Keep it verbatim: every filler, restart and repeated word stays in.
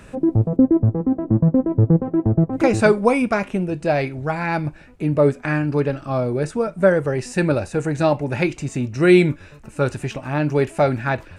Okay, so way back in the day, RAM in both Android and iOS were very, very similar. So for example, the H T C Dream, the first official Android phone, had